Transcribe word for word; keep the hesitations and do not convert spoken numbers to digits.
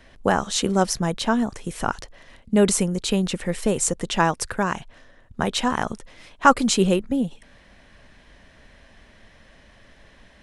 Well, she loves my child, he thought, noticing the change of her face at the child's cry. My child? How can she hate me?